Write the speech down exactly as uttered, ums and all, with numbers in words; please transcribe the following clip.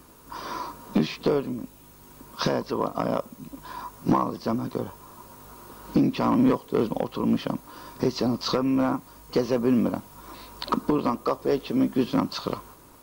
üç dörd min xərci var, malı cəmə görə. İmkanım yoxdur, özüm oturmuşam, heç yana çıxa bilmirəm, gəzə bilmirəm. Buradan qapıya kimi güclə çıxıram.